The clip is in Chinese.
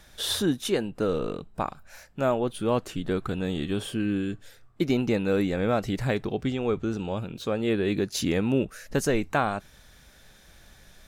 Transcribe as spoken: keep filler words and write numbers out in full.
事件的吧。那我主要提的可能也就是一点点而已啊，没办法提太多，毕竟我也不是什么很专业的一个节目，在这里大